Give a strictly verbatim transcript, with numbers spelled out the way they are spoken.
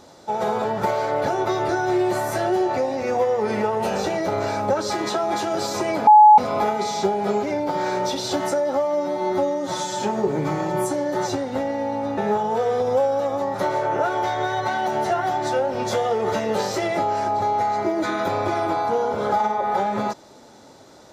可不可以赐给我勇气，大声唱出心里的声音，其实最后不属于自己。哦，啦啦啦啦，调整着呼吸，变得好安静。